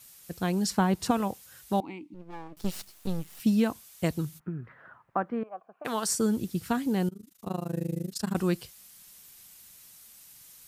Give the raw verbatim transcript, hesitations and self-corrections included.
drengenes far i tolv år, hvor I var gift i fire af dem. Mm. Og det er altså fem år siden, I gik fra hinanden, og øh, så har du ikke